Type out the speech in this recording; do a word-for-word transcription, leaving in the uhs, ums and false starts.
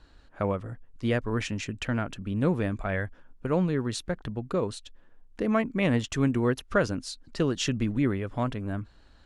However, the apparition should turn out to be no vampire, but only a respectable ghost. They might manage to endure its presence till it should be weary of haunting them.